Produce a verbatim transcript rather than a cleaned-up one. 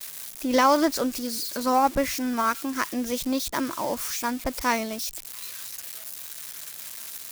Die Lausitz und die sorbischen Marken hatten sich nicht am Aufstand beteiligt.